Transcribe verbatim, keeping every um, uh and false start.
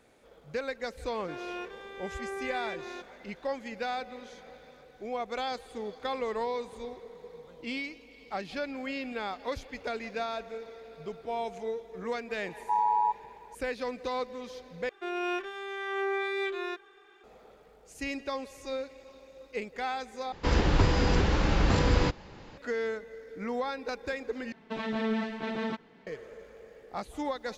Delegações, oficiais e convidados, um abraço caloroso e a genuína hospitalidade do povo luandense. Sejam todos bem. Sintam-se em casa, que Luanda tem de melhorar a sua gastronomia.